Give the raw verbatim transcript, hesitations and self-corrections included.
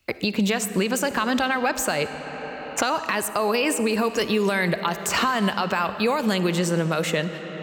you can just leave us a comment on our website. So, as always, we hope that you learned a ton about your languages and emotion.